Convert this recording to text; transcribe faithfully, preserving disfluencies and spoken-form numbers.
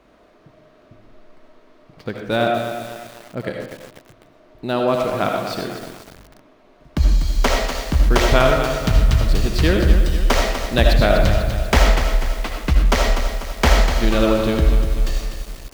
Like that. Okay. Now watch what happens here. First pattern, once it hits here. Next pattern. Do another one too.